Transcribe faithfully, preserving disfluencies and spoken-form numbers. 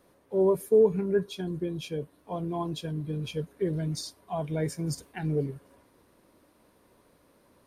Over four hundred championship or non-championship events are licensed annually.